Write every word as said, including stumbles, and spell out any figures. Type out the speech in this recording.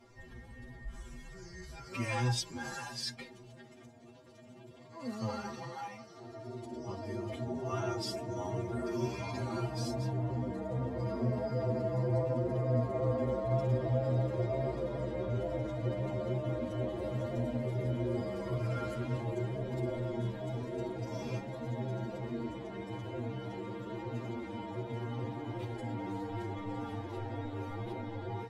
Gas mask. Alright. I'll be able to last longer than the dust.